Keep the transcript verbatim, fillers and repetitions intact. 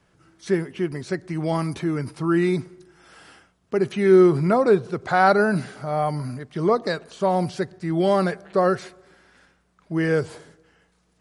excuse me, sixty-one, two, and three. But if you notice the pattern, um, if you look at Psalm sixty-one, it starts with